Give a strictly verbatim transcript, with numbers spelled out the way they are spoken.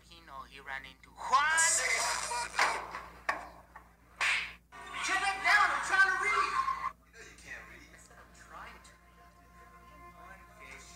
He know he ran into Juan. Shut that down! I'm trying to read. You know you can't read. I said I'm trying to.